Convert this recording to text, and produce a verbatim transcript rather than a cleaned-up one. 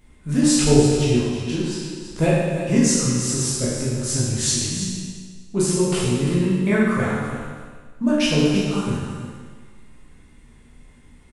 This told the geologist that his unsuspecting sunny sea was located in an aircraft, much like the other.